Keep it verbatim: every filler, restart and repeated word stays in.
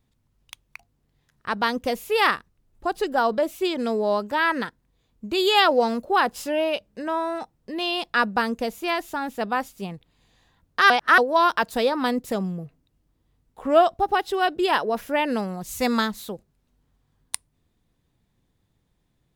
Abankɛse a Portugal bɛsii no wɔ Ghana de yɛɛ wɔn nkoakyere no ne Abankɛseɛ San Sebastian a ɛwɔ atɔeɛ mantam mu, kuro pɔpɔkyewa bi a wɔfrɛ no Sema so.